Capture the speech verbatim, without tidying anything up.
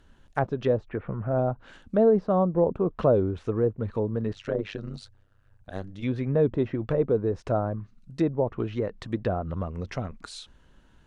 At a gesture from her, Melisande brought to a close the rhythmical ministrations, and, using no tissue paper this time, did what was yet to be done among the trunks.